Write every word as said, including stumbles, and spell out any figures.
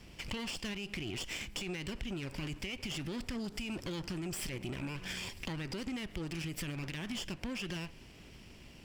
Kloštari Križ, čime je doprinio kvaliteti života u tim lokalnim sredinama. Ove godine podružnica Nova Gradiška, Požega